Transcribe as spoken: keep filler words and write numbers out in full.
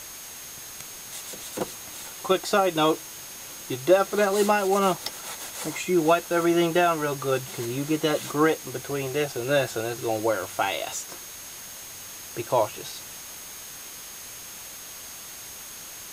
Quick side note, you definitely might want to make sure you wipe everything down real good, because you get that grit in between this and this and it's going to wear fast. Be cautious.